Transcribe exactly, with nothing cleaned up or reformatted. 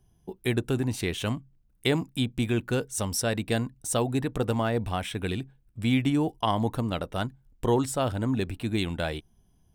എടുത്തതിനുശേഷം, എംഇപികൾക്ക് സംസാരിക്കാൻ സൗകര്യപ്രദമായ ഭാഷകളിൽ വീഡിയോ ആമുഖം നടത്താൻ പ്രോത്സാഹനം ലഭിക്കുകയുണ്ടായി.